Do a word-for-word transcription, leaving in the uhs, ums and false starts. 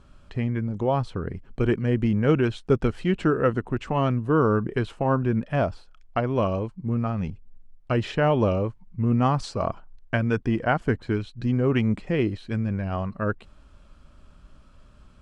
contained in the glossary, but it may be noticed that the future of the Quichuan verb is formed in S, I love, munani, I shall love, munasa, and that the affixes denoting case in the noun are